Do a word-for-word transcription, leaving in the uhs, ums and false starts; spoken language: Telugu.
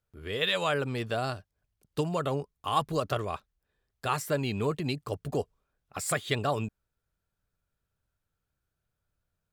వేరేవాళ్ళ మీద తుమ్మడం ఆపు అథర్వ. కాస్త నీ నోటిని కప్పుకో. అసహ్యంగా ఉంది.